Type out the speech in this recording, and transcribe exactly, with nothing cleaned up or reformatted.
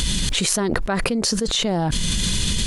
She sank back into the chair.